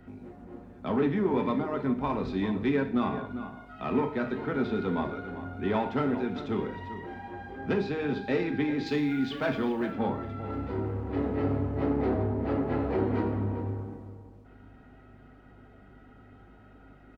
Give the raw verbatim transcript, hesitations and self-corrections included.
A review of American policy in Vietnam. A look at the criticism of it, the alternatives to it. This is A B C Special Report.